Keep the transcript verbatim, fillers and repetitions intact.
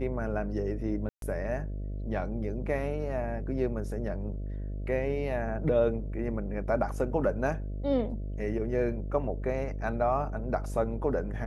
khi mà làm vậy thì mình sẽ nhận những cái uh, cứ như mình sẽ nhận cái uh, đơn kiểu như mình người ta đặt sân cố định á. Ừ. Thì ví dụ như có một cái anh đó anh đặt sân cố định